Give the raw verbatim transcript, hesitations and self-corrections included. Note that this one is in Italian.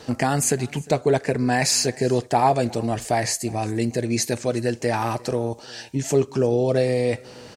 mancanza di tutta quella kermesse che ruotava intorno al festival, le interviste fuori del teatro, il folklore.